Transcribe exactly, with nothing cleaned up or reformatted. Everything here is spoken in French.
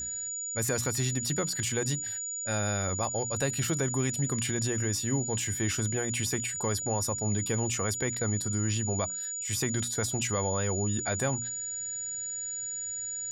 Bah, c'est la stratégie des petits pas, parce que tu l'as dit. Euh, bah, tu as quelque chose d'algorithmique, comme tu l'as dit avec le S E O, quand tu fais les choses bien et que tu sais que tu corresponds à un certain nombre de canons, tu respectes la méthodologie, bon bah, tu sais que de toute façon, tu vas avoir un R O I à terme.